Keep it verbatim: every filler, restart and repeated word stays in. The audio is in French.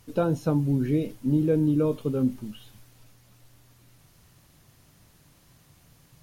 Le temps sans bouger ni l'un ni l'autre d'un pouce.